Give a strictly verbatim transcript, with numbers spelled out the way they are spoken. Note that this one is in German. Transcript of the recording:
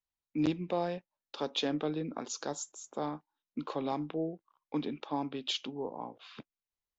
Nebenbei trat Chamberlin als Gaststar in "Columbo" und in "Palm Beach Duo" auf.